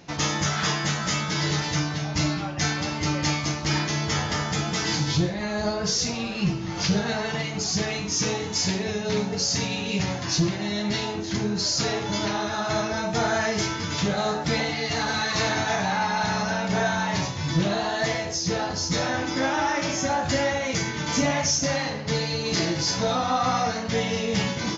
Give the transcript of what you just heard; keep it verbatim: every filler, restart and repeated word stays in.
Jealousy, turning saints into the sea, swimming through sick lullabies, joking on your alibis, but it's just a brighter day, destiny is calling me.